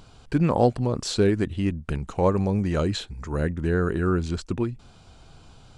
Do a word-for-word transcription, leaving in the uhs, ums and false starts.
Didn't Altamont say that he had been caught among the ice and dragged there irresistibly?